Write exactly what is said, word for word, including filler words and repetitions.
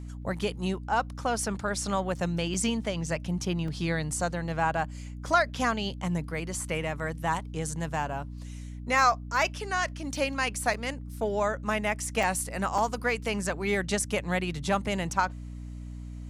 We're getting you up close and personal with amazing things that continue here in Southern Nevada, Clark County, and the greatest state ever, that is Nevada. Now, I cannot contain my excitement for my next guest and all the great things that we are just getting ready to jump in and talk